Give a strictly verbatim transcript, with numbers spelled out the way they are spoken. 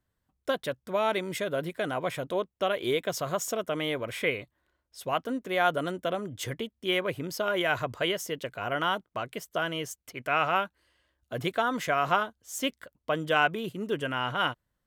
सप्तचत्वारिंशदधिकनवशतोत्तरएकसहस्रतमे वर्षे स्वातन्त्र्यादनन्तरं झटित्येव हिंसायाः भयस्य च कारणात् पाकिस्ताने स्थिताः अधिकांशाः सिख् पञ्जाबीहिन्दुजनाः